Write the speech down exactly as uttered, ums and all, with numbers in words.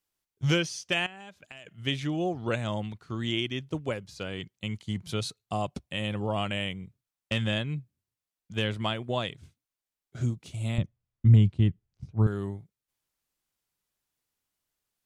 The staff at Visual Realm created the website and keeps us up and running. And then there's my wife, who can't make it through